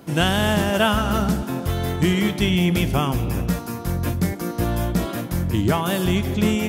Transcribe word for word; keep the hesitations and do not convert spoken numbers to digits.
Nära ut i min famn, jag är lycklig